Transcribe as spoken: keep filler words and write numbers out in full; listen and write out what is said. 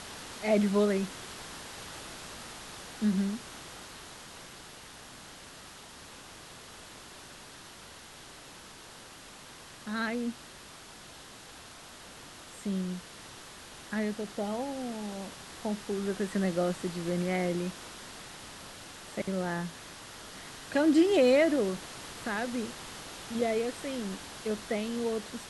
É, de vôlei. Uhum. Ai, sim. Ai, eu tô tão confusa com esse negócio de V N L. Sei lá. Porque é um dinheiro, sabe? E aí, assim, eu tenho outros